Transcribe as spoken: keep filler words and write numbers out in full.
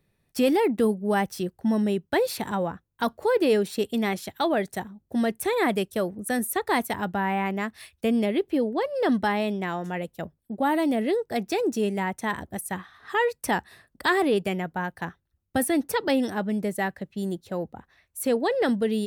Jelar doguwa ce kuma mai ban sha'awa. A koda yaushe ina sha'awarta kuma tana da kyau. Zan saka ta a bayana don na rufe wannan bayan nawa mara kyau. Gwara na rinƙa jan jelata a ƙasa har ta ƙare da na baka. Ba zan taɓa yin abin da za ka fi ni kyau ba. Sai wannan biri